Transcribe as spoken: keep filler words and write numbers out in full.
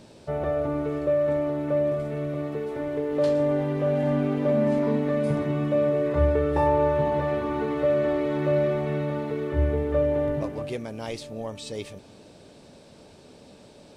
But we'll give them a nice, warm, safe